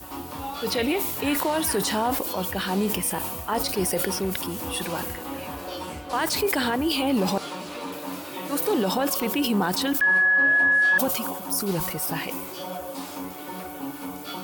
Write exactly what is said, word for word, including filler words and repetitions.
तो चलिए एक और सुझाव और कहानी के साथ आज के इस एपिसोड की शुरुआत करते हैं। आज की कहानी है लाहौल। दोस्तों, लाहौल स्पीति हिमाचल बहुत ही खूबसूरत हिस्सा है।